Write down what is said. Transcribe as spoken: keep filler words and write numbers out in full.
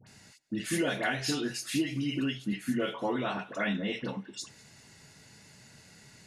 Die Fühlergeißel ist viergliedrig, die Fühlerkeule hat drei Nähte und ist